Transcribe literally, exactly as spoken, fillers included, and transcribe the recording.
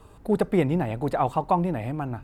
กูจะเปลี่ยนที่ไหนกูจะเอาเข้ากล้องที่ไหนให้มันอ่ะ